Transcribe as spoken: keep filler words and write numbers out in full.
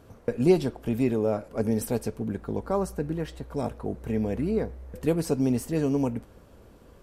Legea cu privire la administrația publică locală stabilește clar că o primărie trebuie să administreze un număr de